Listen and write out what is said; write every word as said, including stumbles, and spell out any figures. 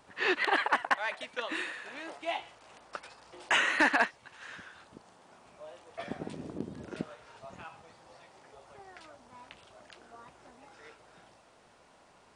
Alright, keep filming. Let's get.